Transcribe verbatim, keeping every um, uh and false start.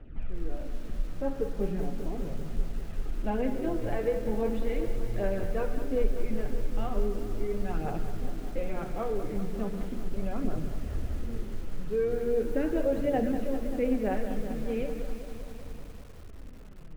Ça, ce projet ensemble. La résidence avait pour objet euh, d'inviter une, un ou une, euh, et un, un ou une scientifique binôme d'interroger la notion du paysage qui est